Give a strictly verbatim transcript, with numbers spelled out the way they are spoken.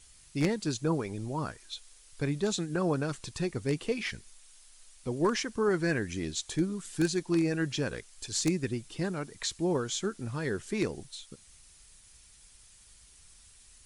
The ant is knowing and wise, but he doesn't know enough to take a vacation. The worshipper of energy is too physically energetic to see that he cannot explore certain higher fields.